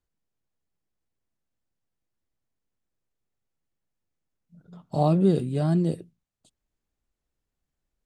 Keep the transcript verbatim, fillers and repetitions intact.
Abi yani